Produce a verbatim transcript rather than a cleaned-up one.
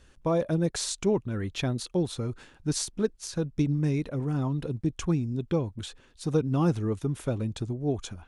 By an extraordinary chance also, the splits had been made around and between the dogs, so that neither of them fell into the water.